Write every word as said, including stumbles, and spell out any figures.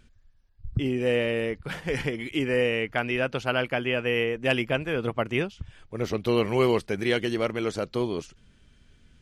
¿Y de, y de candidatos a la alcaldía de, de Alicante, de otros partidos? Bueno, son todos nuevos, tendría que llevármelos a todos.